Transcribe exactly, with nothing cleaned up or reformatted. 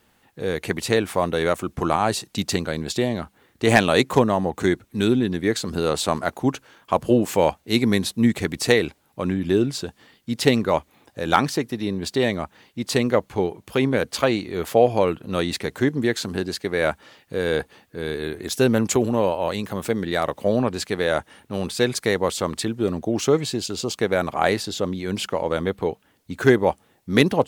øh, kapitalfonder, i hvert fald Polaris, de tænker investeringer. Det handler ikke kun om at købe nødlidende virksomheder, som akut har brug for ikke mindst ny kapital og ny ledelse. I tænker langsigtede investeringer. I tænker på primært tre øh, forhold, når I skal købe en virksomhed. Det skal være øh, øh, et sted mellem to hundrede og en komma fem milliarder kroner. Det skal være nogle selskaber, som tilbyder nogle gode services, og så skal være en rejse, som I ønsker at være med på. I køber mindre